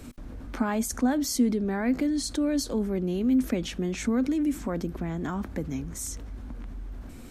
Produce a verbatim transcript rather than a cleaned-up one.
Price Club sued American stores over name infringement shortly before the grand openings.